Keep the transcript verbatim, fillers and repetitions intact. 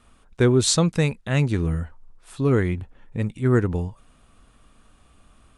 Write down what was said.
There was something angular, flurried, and irritable